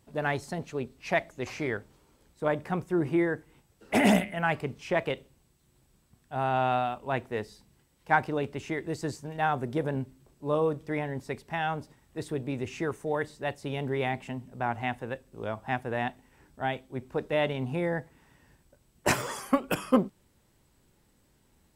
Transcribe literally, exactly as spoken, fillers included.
then I essentially check the shear. So I'd come through here and I could check it uh, like this. Calculate the shear. This is now the given load, three hundred six pounds. This would be the shear force. That's the end reaction, about half of it, well, half of that, right? We put that in here.